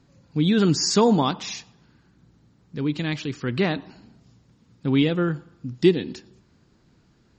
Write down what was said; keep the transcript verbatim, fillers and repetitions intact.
We use them so much that we can actually forget that we ever didn't.